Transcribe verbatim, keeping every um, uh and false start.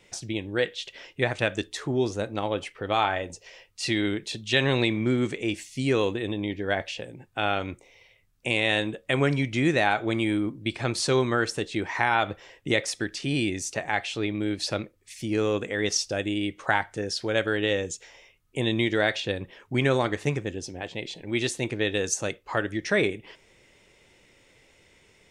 to be enriched. You have to have the tools that knowledge provides to to generally move a field in a new direction. Um, and and when you do that, when you become so immersed that you have the expertise to actually move some field, area study, practice, whatever it is, in a new direction, we no longer think of it as imagination. We just think of it as like part of your trade.